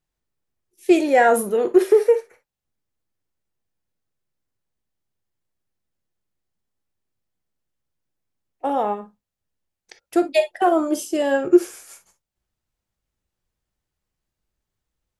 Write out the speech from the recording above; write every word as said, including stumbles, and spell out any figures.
Fil yazdım. Aa, çok geç kalmışım.